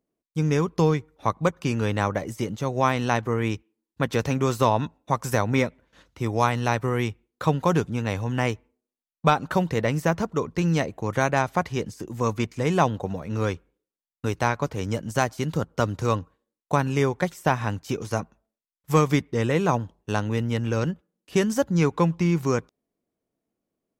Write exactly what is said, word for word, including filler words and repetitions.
Nhưng nếu tôi hoặc bất kỳ người nào đại diện cho Wine Library mà trở thành đùa gióm hoặc dẻo miệng, thì Wine Library không có được như ngày hôm nay. Bạn không thể đánh giá thấp độ tinh nhạy của radar phát hiện sự vờ vịt lấy lòng của mọi người. Người ta có thể nhận ra chiến thuật tầm thường, quan liêu cách xa hàng triệu dặm. Vờ vịt để lấy lòng là nguyên nhân lớn khiến rất nhiều công ty vừa